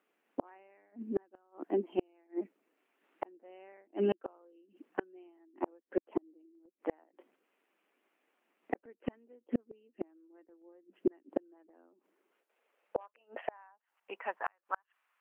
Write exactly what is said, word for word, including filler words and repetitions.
wire, metal, and hair, and there in the gully, a man I was pretending was dead. I pretended to leave him where the woods met the meadow, walking fast because I had left